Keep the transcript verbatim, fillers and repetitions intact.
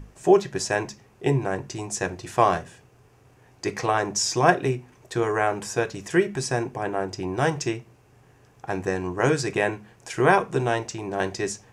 forty percent in nineteen seventy-five, declined slightly to around thirty-three percent by nineteen ninety, and then rose again throughout the nineteen nineties